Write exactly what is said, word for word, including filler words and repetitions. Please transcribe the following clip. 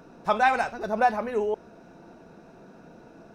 ทำได้ไหมล่ะถ้าเกิดทำได้ทำให้ดู